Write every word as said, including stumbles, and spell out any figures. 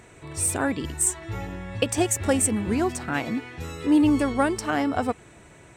Sardes. It takes place in real time, meaning the runtime of a